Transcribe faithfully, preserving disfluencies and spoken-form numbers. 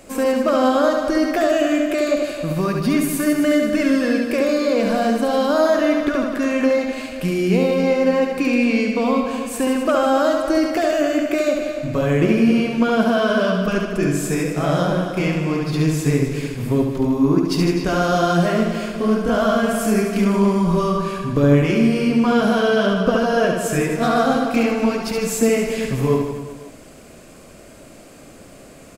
से बात करके वो जिसने दिल के हजार टुकड़े किए, रकीबों से बात करके बड़ी मोहब्बत से आके मुझसे वो पूछता है उदास क्यों हो। बड़ी मोहब्बत से आके मुझसे वो